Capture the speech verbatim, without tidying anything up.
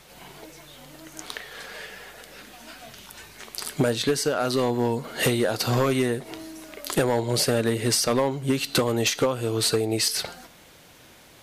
مجلس عزا و هیئت‌های امام حسین علیه السلام یک دانشگاه حسینی است.